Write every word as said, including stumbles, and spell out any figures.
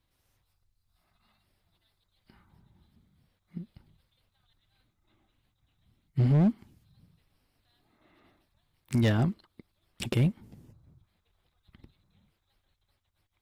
Uh-huh. Ya, ok.